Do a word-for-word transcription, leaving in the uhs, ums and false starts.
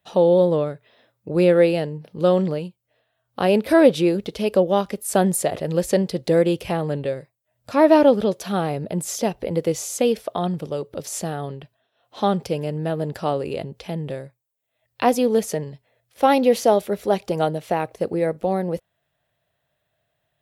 whole or weary and lonely, I encourage you to take a walk at sunset and listen to Dirty Calendar. Carve out a little time and step into this safe envelope of sound, haunting and melancholy and tender. As you listen, find yourself reflecting on the fact that we are born with